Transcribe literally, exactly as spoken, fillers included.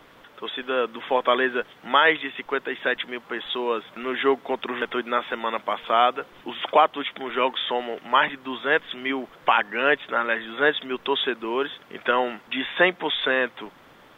Torcida do Fortaleza, mais de cinquenta e sete mil pessoas no jogo contra o Juventude na semana passada. Os quatro últimos jogos somam mais de duzentos mil pagantes, na verdade, duzentos mil torcedores. Então, de cem por cento